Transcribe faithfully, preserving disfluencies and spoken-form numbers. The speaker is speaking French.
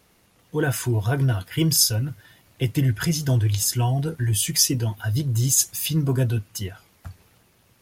Ólafur Ragnar Grímsson est élu président de l'Islande, le succédant à Vigdís Finnbogadóttir.